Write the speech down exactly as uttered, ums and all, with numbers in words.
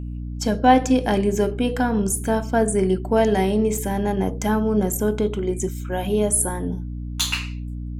Chapati alizopika Mustafa zilikuwa laini sana na tamu na sote tulizifurahia sana.